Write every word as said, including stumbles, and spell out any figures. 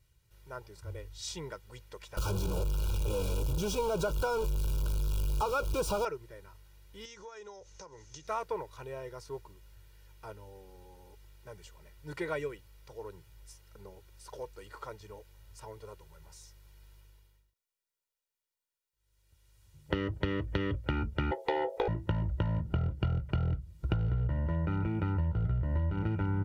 なんていうんですかね、芯がグイッときた感じの、えー、重心が若干上がって下がるみたいないい具合の多分ギターとの兼ね合いがすごくあのー、なんでしょうかね、抜けが良いところにあのスコッといく感じのサウンドだと思います。